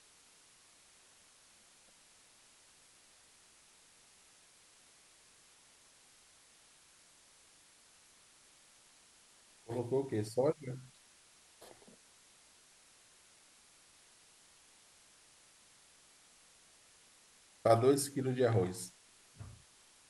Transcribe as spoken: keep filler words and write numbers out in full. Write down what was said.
Colocou o quê? Soja? Para dois quilos de arroz.